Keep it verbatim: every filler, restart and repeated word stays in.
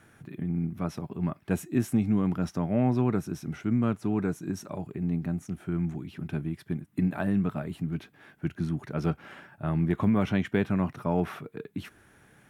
in was auch immer. Das ist nicht nur im Restaurant so, das ist im Schwimmbad so, das ist auch in den ganzen Filmen, wo ich unterwegs bin. In allen Bereichen wird, wird gesucht. Also ähm, wir kommen wahrscheinlich später noch drauf. Ich